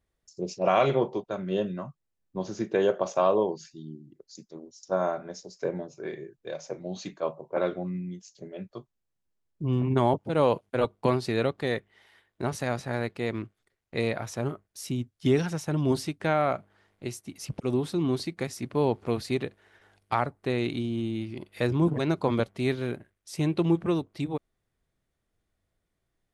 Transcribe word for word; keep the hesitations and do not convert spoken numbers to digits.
estresar algo, tú también, ¿no? No sé si te haya pasado o si, si te gustan esos temas de, de hacer música o tocar algún instrumento. No, pero, pero considero que, no sé, o sea, de que mm, eh, hacer, si llegas a hacer música, es ti- si produces música, es tipo producir arte y es muy bueno convertir, siento muy productivo